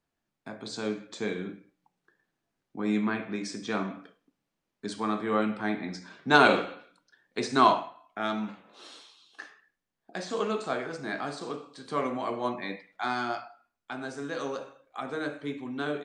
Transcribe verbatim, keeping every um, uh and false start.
episode two, where you make Lisa jump, is one of your own paintings. No, it's not. Um, it sort of looks like it, doesn't it? I sort of told them what I wanted, uh, and there's a little, I don't know if people know,